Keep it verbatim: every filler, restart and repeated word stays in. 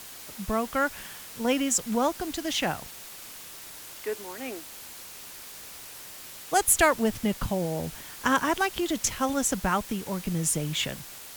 broker. Ladies, welcome to the show. Good morning. Let's start with Nicole. Uh, I'd like you to tell us about the organization.